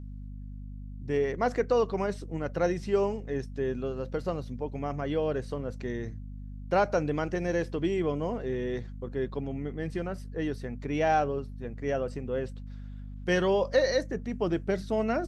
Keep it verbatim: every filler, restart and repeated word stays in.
de, más que todo, como es una tradición, este, los- las personas un poco más mayores son las que tratan de mantener esto vivo, ¿no? Eh, porque como me- mencionas, ellos se han criado, se han criado haciendo esto. Pero e- este tipo de personas